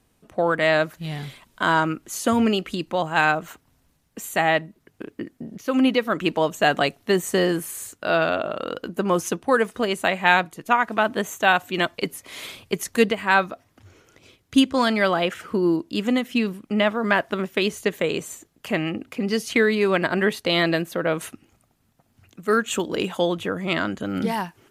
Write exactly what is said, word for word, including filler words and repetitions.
supportive. Yeah. Um, so many people have said, so many different people have said, like, this is uh, the most supportive place I have to talk about this stuff. You know, it's it's good to have people in your life who, even if you've never met them face to face, can can just hear you and understand and sort of virtually hold your hand. And yeah.